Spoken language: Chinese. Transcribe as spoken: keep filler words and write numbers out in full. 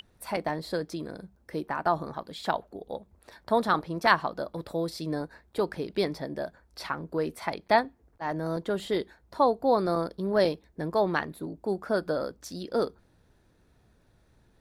菜单设计呢可以达到很好的效果哦。通常评价好的 お通し呢就可以变成的常规菜单。来呢就是透过呢，因为能够满足顾客的饥饿，